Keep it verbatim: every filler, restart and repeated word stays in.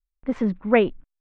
This is great.